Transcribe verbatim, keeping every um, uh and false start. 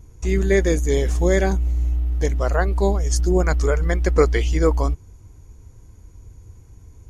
Visible desde fuera del barranco, estuvo naturalmente protegido contra